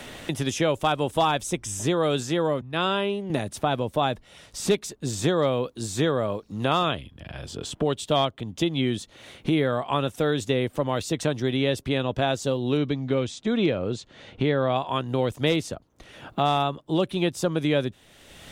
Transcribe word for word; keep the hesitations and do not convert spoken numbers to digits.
Into the show, five oh five, six thousand nine. That's five oh five, six thousand nine. As a Sports Talk continues here on a Thursday from our six hundred E S P N El Paso Lube and Go studios here uh, on North Mesa. Um, looking at some of the other